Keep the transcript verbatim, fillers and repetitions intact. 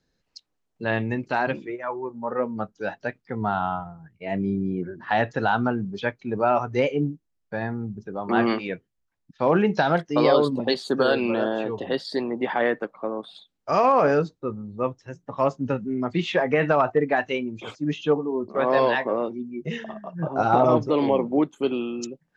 لان انت عارف ايه، اول مره ما تحتك مع يعني حياه العمل بشكل بقى دائم، فاهم، بتبقى معاك امم. غير. فقول لي انت عملت ايه خلاص اول ما جيت تحس بقى ان بدات شغل. تحس ان دي حياتك خلاص. اه يا اسطى بالظبط، تحس إنت خلاص انت مفيش اجازه وهترجع تاني، مش هتسيب الشغل وتروح تعمل اه حاجه خلاص. وتيجي على هفضل طول. مربوط في ال...